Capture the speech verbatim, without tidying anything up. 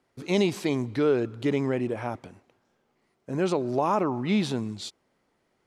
of anything good getting ready to happen. And there's a lot of reasons